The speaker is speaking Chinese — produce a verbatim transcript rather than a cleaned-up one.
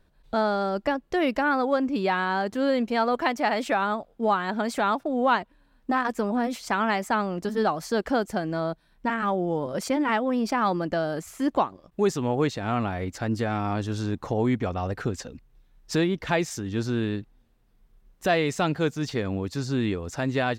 呃，刚对于刚刚的问题啊，就是你平常都看起来很喜欢玩，很喜欢户外，那怎么会想要来上就是老师的课程呢？那我先来问一下我们的思广，为什么会想要来参加就是口语表达的课程？所以一开始就是在上课之前，我就是有参加